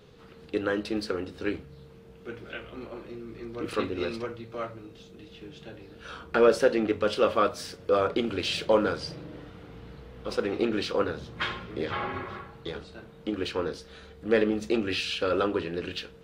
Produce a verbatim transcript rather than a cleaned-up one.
In nineteen seventy-three. But um, in, in, what from in what department did you study? I was studying the Bachelor of Arts uh, English Honours. I was studying English Honours. English yeah, honors? Yeah. English Honours. It mainly means English uh, language and literature.